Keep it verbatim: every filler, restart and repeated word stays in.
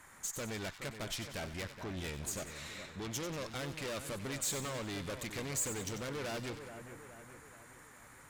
sta nella capacità di accoglienza. Buongiorno anche a Fabrizio Noli, vaticanista del Giornale Radio,